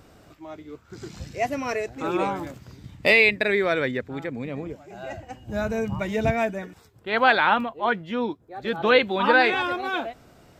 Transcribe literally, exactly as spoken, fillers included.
Mario ऐसे मारे ए interview वाले भैया पूछे मुझे मुझे याद है भैया लगा दे केवल हम और जू जो दो ही पहुंच रहे